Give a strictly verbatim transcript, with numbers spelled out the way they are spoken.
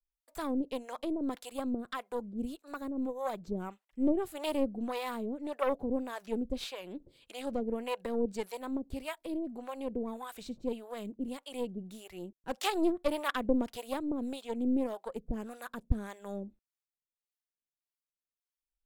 taũni ĩno ĩna makĩria ma andũ ngiri magana mũgwanja. Nairobi nĩ ĩrĩ ngumo yayo nĩ ũndũ wa gũkorwo na thiomi ta Sheng iria ihũthagĩrwo nĩ mbeũ njĩthĩ, na makĩria ĩrĩ ngumo nĩ ũndũ wa wabici cia U N iria irĩ Gigiri. Kenya ĩrĩ na andũ makĩria ma mirioni mĩrongo ĩtano na atano.